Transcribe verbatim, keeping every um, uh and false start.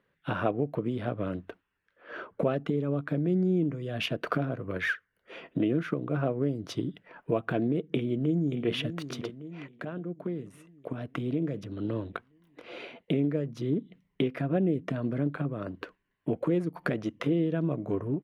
ahabw'okubiiha abantu. Kwateera Wakame enyindo yashatuka aha rubaju. Niyo nshonga aha bw'enki Wakame eine enyindo eshatukire kandi okwezi kwateera engagi munonga. Engagi ekaba neetambura nk'abantu, okwezi kukagiteera amaguru